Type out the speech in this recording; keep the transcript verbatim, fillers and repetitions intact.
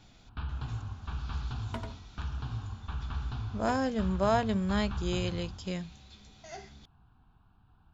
валим валим на гелике